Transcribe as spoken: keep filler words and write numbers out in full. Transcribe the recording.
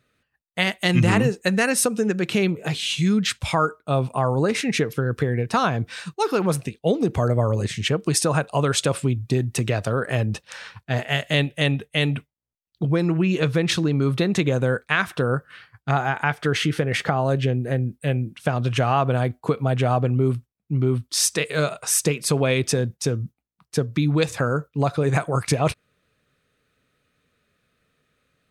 And, and mm-hmm. that is and that is something that became a huge part of our relationship for a period of time. Luckily, it wasn't the only part of our relationship. We still had other stuff we did together. And and and and when we eventually moved in together after uh, after she finished college and and and found a job, and I quit my job and moved moved sta- uh, states away to to to be with her. Luckily, that worked out.